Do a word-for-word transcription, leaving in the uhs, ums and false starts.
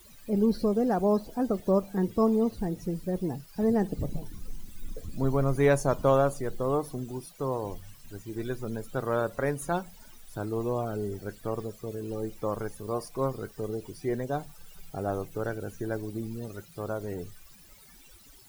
el uso de la voz al doctor Antonio Sánchez Bernal. Adelante, por favor. Muy buenos días a todas y a todos. Un gusto recibirles en esta rueda de prensa. Saludo al rector doctor Eloy Torres Orozco, rector de Cusiénega, a la doctora Graciela Gudiño, rectora de